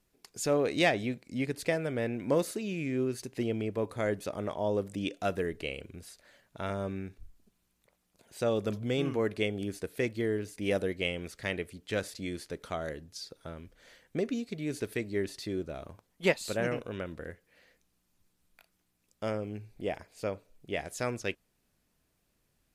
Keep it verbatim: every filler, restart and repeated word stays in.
So yeah, you you could scan them in. Mostly you used the amiibo cards on all of the other games. Um, so the main hmm. board game used the figures. The other games kind of just used the cards. Um, maybe you could use the figures too, though. Yes. But I don't remember. Um, yeah, so yeah, it sounds like